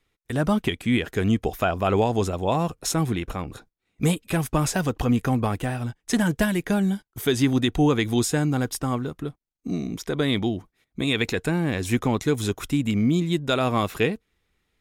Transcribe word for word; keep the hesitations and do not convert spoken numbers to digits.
La Banque Q est reconnue pour faire valoir vos avoirs sans vous les prendre. Mais quand vous pensez à votre premier compte bancaire, tu sais, dans le temps à l'école, là, vous faisiez vos dépôts avec vos scènes dans la petite enveloppe. Là. Hum, c'était bien beau. Mais avec le temps, ce vieux compte-là vous a coûté des milliers de dollars en frais.